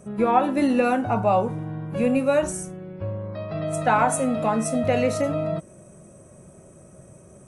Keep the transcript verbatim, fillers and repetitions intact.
you all will learn about universe, stars in constellation,